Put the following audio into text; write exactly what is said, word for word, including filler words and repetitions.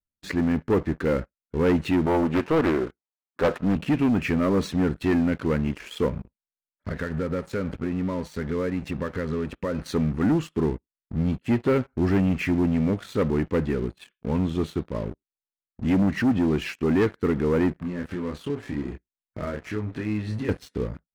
мыслями Попика войти в аудиторию, как Никиту начинало смертельно клонить в сон. А когда доцент принимался говорить и показывать пальцем в люстру, Никита уже ничего не мог с собой поделать. Он засыпал. Ему чудилось, что лектор говорит не о философии, а о чем-то из детства.